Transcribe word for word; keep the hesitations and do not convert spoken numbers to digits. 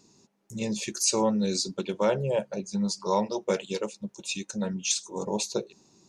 Неинфекционные заболевания — один из главных барьеров на пути экономического роста и